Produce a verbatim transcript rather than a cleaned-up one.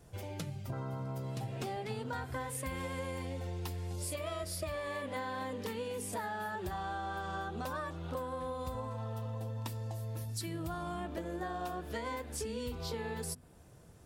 Terima kasih, Syekh dan Dwi Salamat po to our beloved teachers.